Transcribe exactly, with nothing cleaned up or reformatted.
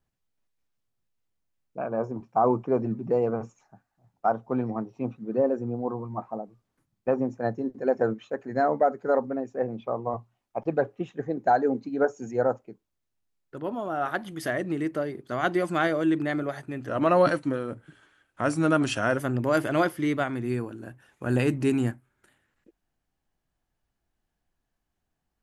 لا لازم تتعود كده، دي البداية بس. عارف كل المهندسين في البداية لازم يمروا بالمرحلة دي، لازم سنتين ثلاثة بالشكل ده، وبعد كده ربنا يسهل إن شاء الله. هتبقى بتشرف أنت عليهم، تيجي بس زيارات كده. طب هما ما حدش بيساعدني ليه؟ طيب طب حد يقف معايا يقول لي بنعمل واحد اتنين تلاته، اما انا واقف م... حاسس ان انا مش عارف انا بواقف، انا واقف ليه؟ بعمل ايه؟ ولا ولا ايه الدنيا؟